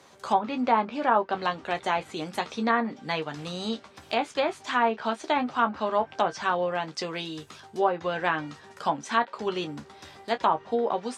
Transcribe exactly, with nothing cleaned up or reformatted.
ของดินแดนที่เรากำลังกระจายเสียงจากที่นั่นในวันนี้ เอส บี เอส ไทยขอแสดงความเคารพต่อชาววรัญจุรีวอยเวอรังของชาติคูลินและต่อผู้อาวุ